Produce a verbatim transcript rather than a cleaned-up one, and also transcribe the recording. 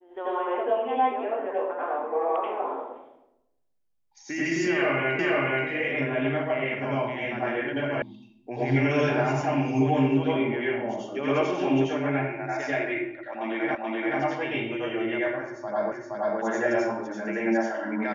No, eso mira yo lo hago. Sí, sí, obviamente en Italia me parece, perdón, en Italia me parece un género de danza muy bonito y muy hermoso. Yo lo uso mucho en la gimnasia rítmica. Cuando yo era más pequeño, yo llegué a participar, a participar pues, de las competiciones de gimnasia rítmica.